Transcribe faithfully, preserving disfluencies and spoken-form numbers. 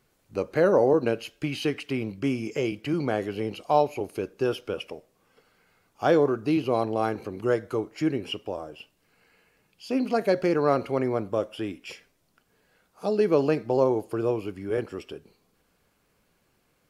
The Para-Ordnance P sixteen B A two magazines also fit this pistol. I ordered these online from Greg Coat Shooting Supplies. Seems like I paid around twenty-one bucks each. I'll leave a link below for those of you interested.